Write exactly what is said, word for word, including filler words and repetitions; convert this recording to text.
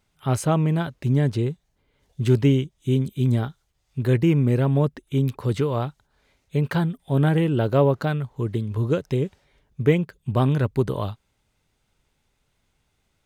ᱟᱥᱟ ᱢᱮᱱᱟᱜ ᱛᱤᱧᱟᱹ ᱡᱮ ᱡᱩᱫᱤ ᱤᱧ ᱤᱧᱟᱹᱜ ᱜᱟᱹᱰᱤ ᱢᱮᱨᱟᱢᱚᱛ ᱤᱧ ᱠᱷᱚᱡᱚᱜᱼᱟ ᱮᱱᱠᱷᱟᱱ ᱚᱱᱟᱨᱮ ᱞᱟᱜᱟᱣ ᱟᱠᱟᱱ ᱦᱩᱰᱤᱧ ᱵᱷᱩᱜᱟᱹᱜ ᱛᱮ ᱵᱮᱝᱠ ᱵᱟᱝ ᱨᱟᱹᱯᱩᱫᱚᱜᱼᱟ ᱾